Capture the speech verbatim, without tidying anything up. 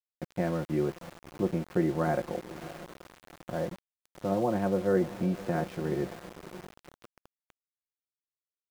camera view, it's looking pretty radical, right? So I want to have a very desaturated